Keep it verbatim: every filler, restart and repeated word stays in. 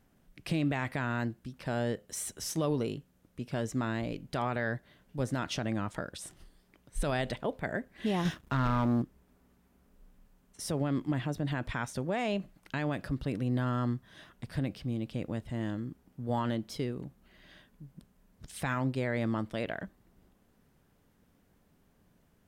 came back on because slowly because my daughter was not shutting off hers. So I had to help her. Yeah. Um. So when my husband had passed away, I went completely numb. I couldn't communicate with him. Wanted to. Found Gary a month later.